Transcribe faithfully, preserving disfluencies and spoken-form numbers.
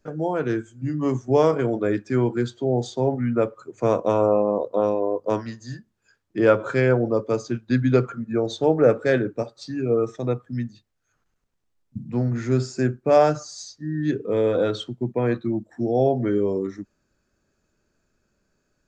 Dernièrement, elle est venue me voir et on a été au resto ensemble une après, enfin, un, un, un midi. Et après, on a passé le début d'après-midi ensemble. Et après, elle est partie euh, fin d'après-midi. Donc, je sais pas si euh, son copain était au courant, mais euh, je